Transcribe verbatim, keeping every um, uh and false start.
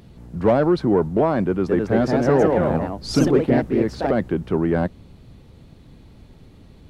Drivers who are blinded as they pass an arrow panel simply can't be expected to react.